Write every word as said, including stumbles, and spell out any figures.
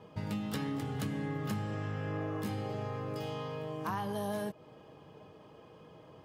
I love